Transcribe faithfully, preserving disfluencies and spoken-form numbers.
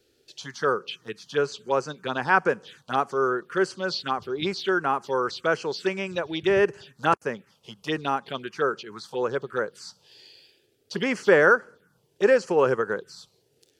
to church. It just wasn't going to happen. Not for Christmas, not for Easter, not for special singing that we did, nothing. He did not come to church. It was full of hypocrites. To be fair, it is full of hypocrites.